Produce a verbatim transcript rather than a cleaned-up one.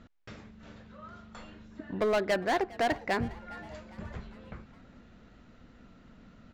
благодар таркан